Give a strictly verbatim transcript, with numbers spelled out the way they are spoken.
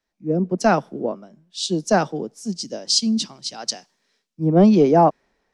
原不在乎我们，是在乎自己的心肠狭窄。你们也要